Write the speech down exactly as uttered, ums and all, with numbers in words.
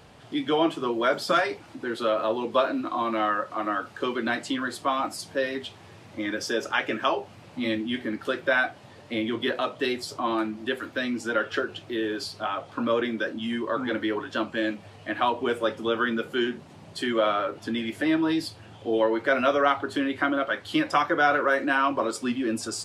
You go onto the website. There's a, a little button on our on our COVID nineteen response page, and it says I can help, and you can click that, and you'll get updates on different things that our church is uh, promoting that you are going to be able to jump in and help with, like delivering the food to uh, to needy families. Or we've got another opportunity coming up. I can't talk about it right now, but I'll just leave you in suspense.